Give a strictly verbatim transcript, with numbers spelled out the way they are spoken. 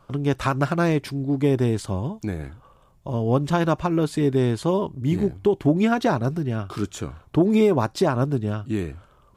그런 게 단 하나의 중국에 대해서 네. 어, 원차이나 팔러스에 대해서 미국도 예. 동의하지 않았느냐. 그렇죠. 동의해 왔지 않았느냐. 예.